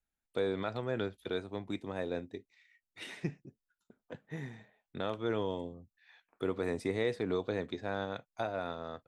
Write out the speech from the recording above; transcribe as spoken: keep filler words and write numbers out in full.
Pues más o menos, pero eso fue un poquito más adelante. No, pero, pero pues en sí es eso, y luego pues empieza a,